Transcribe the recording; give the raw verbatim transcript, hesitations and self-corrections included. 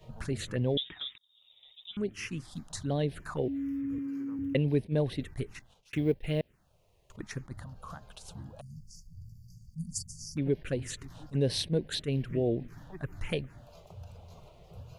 placed an oil in which she heaped live coal, and with melted pitch she repaired which had become cracked through ends. She replaced in the smoke-stained wall a peg